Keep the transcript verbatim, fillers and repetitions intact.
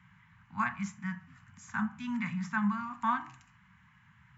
What is the something that you stumble on?